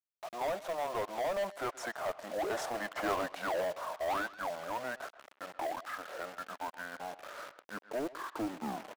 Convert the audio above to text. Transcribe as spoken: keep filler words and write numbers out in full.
neunzehnhundertneunundvierzig hat die U S-Militärregierung Radio Munich in deutsche Hände übergeben. Die Popstunde